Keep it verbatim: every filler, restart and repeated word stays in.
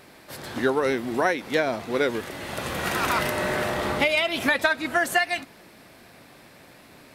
You're right, right, yeah, whatever. Hey Eddie, can I talk to you for a second?